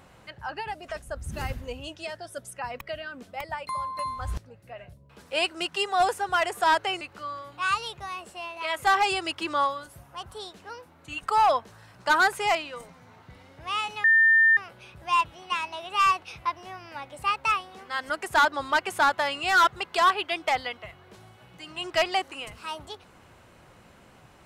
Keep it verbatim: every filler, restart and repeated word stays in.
अगर अभी तक सब्सक्राइब नहीं किया तो सब्सक्राइब करें और बेल आइकॉन पे मस्त क्लिक करें। एक मिकी माउस हमारे साथ है। कैसा है ये मिकी माउस? मैं ठीक हूँ। ठीक हो? कहाँ से आई हो? मैं अपनी नानो के साथ अपनी मम्मा के साथ आई हूँ। नानो के साथ मम्मा के साथ आई हैं। आप में क्या हिडन टैलेंट है? सिंगिंग कर लेती हैं? हाँ जी।